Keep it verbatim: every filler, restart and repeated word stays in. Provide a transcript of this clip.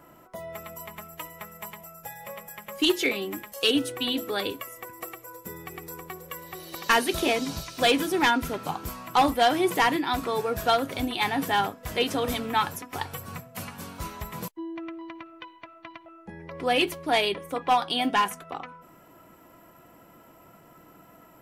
Featuring H B Blades. As a kid, Blades was around football. Although his dad and uncle were both in the N F L, they told him not to play. Blades played football and basketball.